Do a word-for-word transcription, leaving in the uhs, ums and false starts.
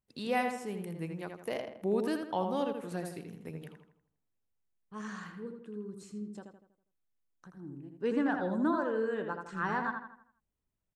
이해할 수 있는 능력 대 모든 언어를 구사할 수 있는 능력. 아, 이것도 진짜 가장 어렵네. 왜냐면 언어를 막 다양한